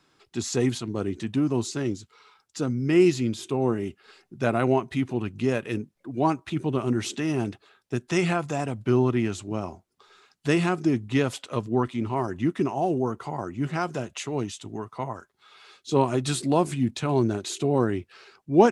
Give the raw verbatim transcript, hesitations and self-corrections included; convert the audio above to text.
to save somebody, to do those things. It's an amazing story that I want people to get and want people to understand that they have that ability as well. They have the gift of working hard. You can all work hard. You have that choice to work hard. So I just love you telling that story. What